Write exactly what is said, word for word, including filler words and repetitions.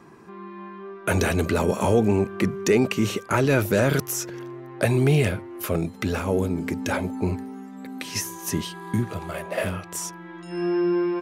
An deine blauen Augen gedenke ich allerwärts, ein Meer von blauen Gedanken ergießt sich über mein Herz.